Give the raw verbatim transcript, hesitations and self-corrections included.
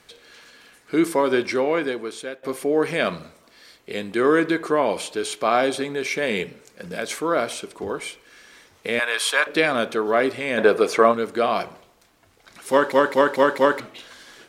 who for the joy that was set before him endured the cross, despising the shame, and that's for us, of course, and is set down at the right hand of the throne of God. For, for, for, for, for,